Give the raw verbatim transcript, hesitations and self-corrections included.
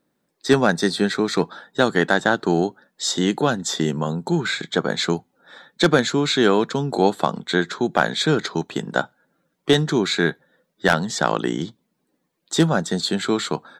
今晚建勋叔叔要给大家读《习惯启蒙故事》这本书。这本书是由中国纺织出版社出品的，编著是杨小黎。今晚建勋叔叔